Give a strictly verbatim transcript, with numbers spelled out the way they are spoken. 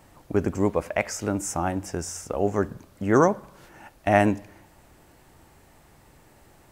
with a group of excellent scientists over Europe, and